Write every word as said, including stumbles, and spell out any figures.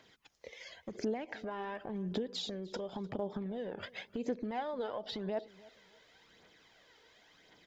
It lek waard ûntdutsen troch in programmeur dy't it meldde op syn website.